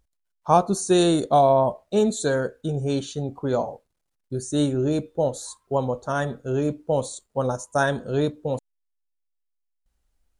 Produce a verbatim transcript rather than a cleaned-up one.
How to say uh, answer in Haitian Creole? You say réponse one more time, réponse one last time, réponse.